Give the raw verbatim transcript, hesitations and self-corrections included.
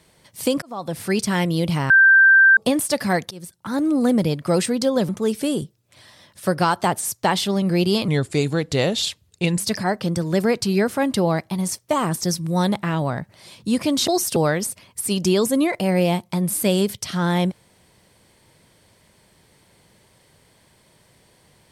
Think of all the free time you'd have. Instacart gives unlimited grocery delivery fee. Forgot that special ingredient in your favorite dish? Instacart can deliver it to your front door in as fast as one hour. You can shop stores, see deals in your area, and save time.